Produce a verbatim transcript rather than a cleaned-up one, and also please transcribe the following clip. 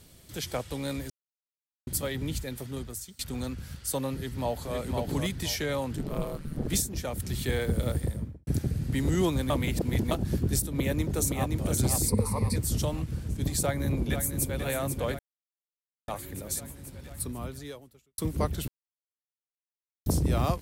Berichterstattungen, und zwar eben nicht einfach nur über Sichtungen, sondern eben auch äh, über politische und über wissenschaftliche äh, Bemühungen im Medien, desto mehr nimmt das mehr ab. Nimmt das also es hat jetzt schon, würde ich sagen, in den letzten zwei, drei Jahren deutlich nachgelassen. Zumal Sie ja Unterstützung praktisch ja